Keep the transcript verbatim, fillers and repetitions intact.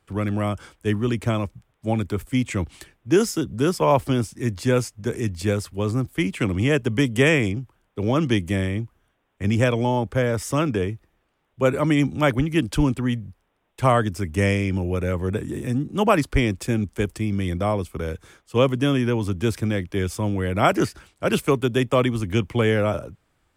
to run him around. They really kind of wanted to feature him. This this offense, it just it just wasn't featuring him. He had the big game, the one big game, and he had a long pass Sunday. But, I mean, Mike, when you're getting two and three targets a game or whatever, and nobody's paying ten, fifteen million dollars for that. So evidently there was a disconnect there somewhere. And I just I just felt that they thought he was a good player. I,